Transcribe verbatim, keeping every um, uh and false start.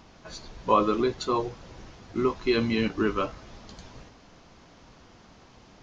It is accessed by the Little Lokiemute River.